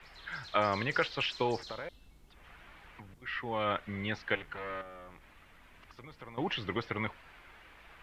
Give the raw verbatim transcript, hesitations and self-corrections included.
А, мне кажется, что вторая вышла несколько, с одной стороны, лучше, с другой стороны,